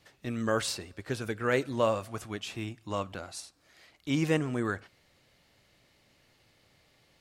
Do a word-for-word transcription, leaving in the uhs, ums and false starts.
in mercy because of the great love with which he loved us. Even when we were